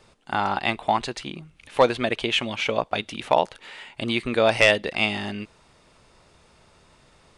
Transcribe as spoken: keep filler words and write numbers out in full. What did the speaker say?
uh, and quantity for this medication will show up by default, and you can go ahead and